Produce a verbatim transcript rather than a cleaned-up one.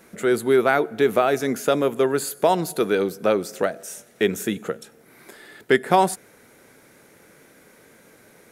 countries without devising some of the response to those, those threats in secret. Because